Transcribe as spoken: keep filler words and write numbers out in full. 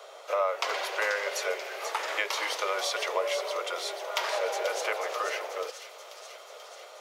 uh, good experience and get used to those situations, which is that's, that's definitely crucial for us.